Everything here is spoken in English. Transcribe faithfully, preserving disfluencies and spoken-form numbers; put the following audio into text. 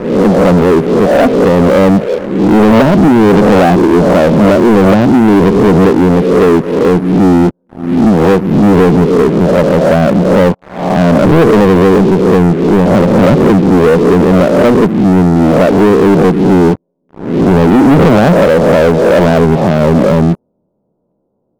And, and you will not be able to laugh at yourself, you will not be able to admit your mistakes or to work through those mistakes and stuff like that. And so, um, I think one of the really interesting, you know, kind of connections to this is in that other community that we're able to, you know, we, we can laugh at ourselves a lot of the time, and